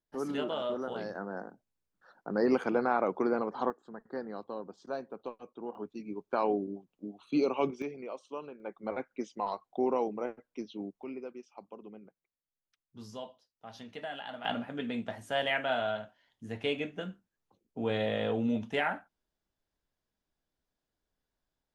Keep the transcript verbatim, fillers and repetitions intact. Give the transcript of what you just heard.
بس هتقول رياضه هتقول انا قويه. انا انا ايه اللي خلاني اعرق كل ده؟ انا بتحرك في مكاني يعتبر، بس لا انت بتقعد تروح وتيجي وبتاع و... وفي ارهاق ذهني اصلا انك مركز مع الكوره ومركز، وكل ده بيسحب برضو منك. بالظبط، عشان كده لا، انا انا بحب البنج، بحسها لعبه ذكيه جدا و... وممتعه.